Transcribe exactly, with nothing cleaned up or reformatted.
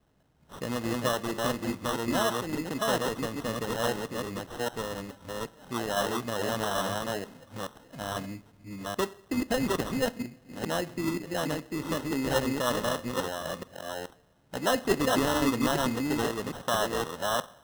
Kennedy probably comes in for nothing. You can try to think that they are getting a quarter and I don't know one hour. Um, but be patient, and I see, yeah, and I see something you haven't thought about before. I'd like to design the man in the middle of the fire.